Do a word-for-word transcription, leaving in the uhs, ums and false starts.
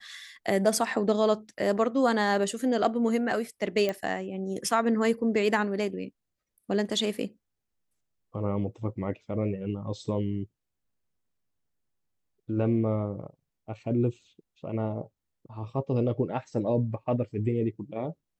آه، ده صح وده غلط. آه، برضو انا بشوف ان الاب مهم قوي في التربيه، فيعني صعب ان هو يكون بعيد عن ولاده يعني. ولا انت شايف ايه؟ انا متفق معاك فعلا، لان انا اصلا لما اخلف فانا هخطط ان اكون احسن اب حاضر في الدنيا دي كلها.